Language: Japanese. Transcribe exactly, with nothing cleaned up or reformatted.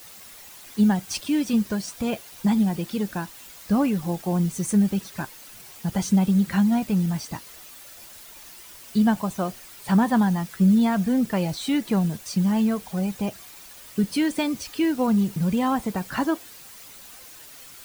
今地球人として何ができるか、どういう方向に進むべきか、私なりに考えてみました。今こそ様々な国や文化や宗教の違いを超えて、宇宙船地球号に乗り合わせた家族